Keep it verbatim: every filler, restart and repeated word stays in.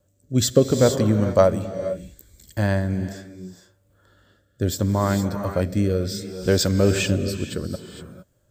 We spoke about the human body, and there's the mind of ideas, there's emotions which are in the